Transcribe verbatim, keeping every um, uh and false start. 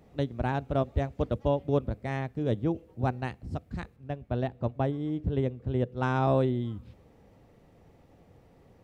ในจำรานพร้อมแจงพุทธโปบุญประกาคืออายุวันณะสักขะนั่งไปแล้วก็ใบเคลียงเคลียดลอย